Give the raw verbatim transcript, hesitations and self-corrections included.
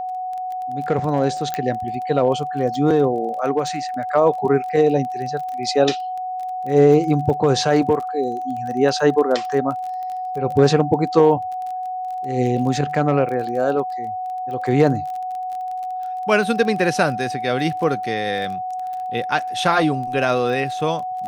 Un micrófono de estos que le amplifique la voz o que le ayude o algo así. Se me acaba de ocurrir que la inteligencia artificial eh, y un poco de cyborg, eh, ingeniería cyborg al tema, pero puede ser un poquito eh, muy cercano a la realidad de lo que, de lo que viene. Bueno, es un tema interesante ese que abrís porque eh, ya hay un grado de eso.